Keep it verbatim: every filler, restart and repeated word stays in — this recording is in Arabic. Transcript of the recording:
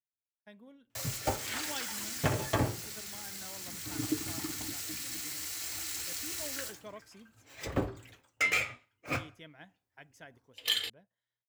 خلينا نقول في وايد مثل ما انه والله مثلا في موضوع الكروكسيد اللي تجمعه حق سايد كويست اللعبه